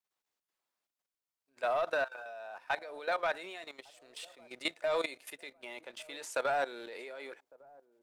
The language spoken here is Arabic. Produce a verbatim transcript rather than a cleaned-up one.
لا ده حاجة، ولا وبعدين يعني مش مش جديد قوي، في تك- يعني كانش فيه لسه بقى ال إيه آي والحاجات